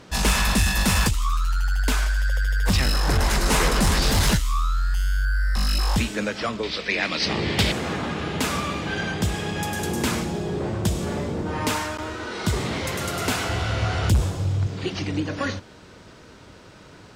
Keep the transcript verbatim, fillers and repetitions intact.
Deep in the jungles of the Amazon, Pizza can be the first.